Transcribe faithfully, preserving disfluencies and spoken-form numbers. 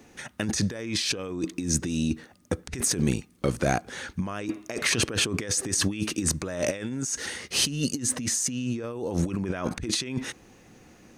And today's show is the epitome of that. My extra special guest this week is Blair Enns. He is the C E O of Win Without Pitching.